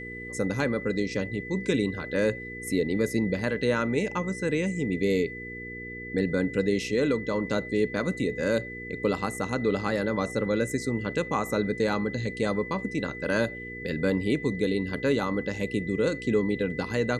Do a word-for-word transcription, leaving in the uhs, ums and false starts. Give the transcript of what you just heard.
සඳහාම ප්‍රදේශයන්හි පුද්ගලයන් හට සිය නිවසින් බැහැරට යාමේ අවසරය හිමි වේ. මෙල්බර්න් ප්‍රදේශයේ ලොක්ඩවුන් තත්ත්වයේ පැවතියද එකොළහ සහ දොළහ යන වසරවල සිසුන් හට පාසල් වෙත යාමට හැකියාව පවතින අතර මෙල්බර්න්හි පුද්ගලයන් හට යාමට හැකි දුර කිලෝමීටර් දහය